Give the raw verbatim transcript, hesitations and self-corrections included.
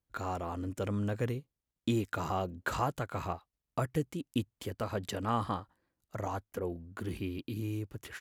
कारानन्तरं नगरे एकः घातकः अटति इत्यतः जनाः रात्रौ गृहे एव तिष्ठन्ति।